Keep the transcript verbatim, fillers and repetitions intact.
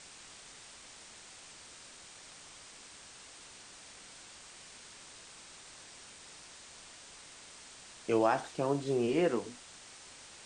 Eu acho que é um dinheiro